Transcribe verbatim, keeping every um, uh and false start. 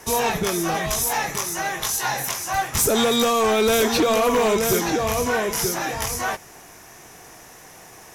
عبد الله صلى الله عليك يا ابو عبد الله.